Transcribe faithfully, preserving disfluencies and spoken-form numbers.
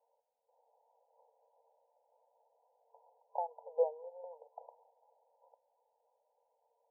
Он тебя не любит.